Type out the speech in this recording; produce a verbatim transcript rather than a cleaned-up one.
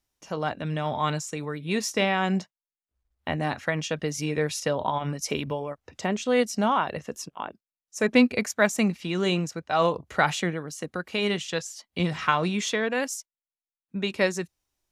to let them know honestly where you stand, and that friendship is either still on the table or potentially it's not if it's not. So I think expressing feelings without pressure to reciprocate is just in how you share this. Because if